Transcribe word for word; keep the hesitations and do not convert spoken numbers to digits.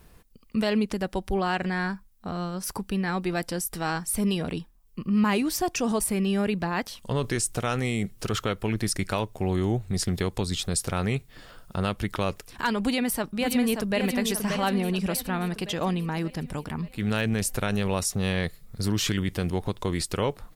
veľmi teda populárna uh, skupina obyvateľstva seniory. Majú sa čoho seniory báť? Ono tie strany trošku aj politicky kalkulujú, myslím tie opozičné strany. A napríklad... Áno, budeme sa, viac budeme menej sa, to berme, takže sa hlavne o nich rozprávame, keďže oni majú ten program. Kým na jednej strane vlastne zrušili by ten dôchodkový strop,